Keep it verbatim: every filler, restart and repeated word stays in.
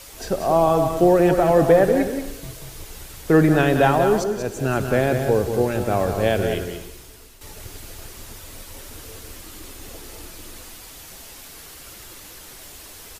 uh, four amp hour battery, thirty-nine dollars. That's not bad for a four amp hour battery.